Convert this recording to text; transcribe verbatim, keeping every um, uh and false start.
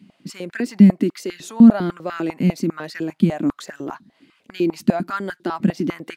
presidentiksi suoraan vaalin ensimmäisellä kierroksella. Niinistöä kannattaa presidentti